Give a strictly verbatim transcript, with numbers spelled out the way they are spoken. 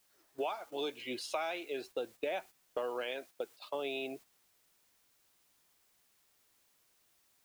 What would you say is the difference between